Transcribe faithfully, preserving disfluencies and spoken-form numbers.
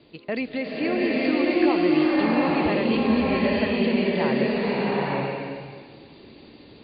Riflessioni su recovery, i nuovi paradigmi della salute mentale.